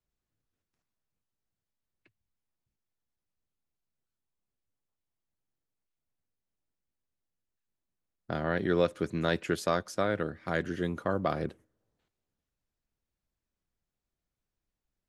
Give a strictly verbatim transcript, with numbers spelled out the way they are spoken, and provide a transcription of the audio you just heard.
All right, you're left with nitrous oxide or hydrogen carbide.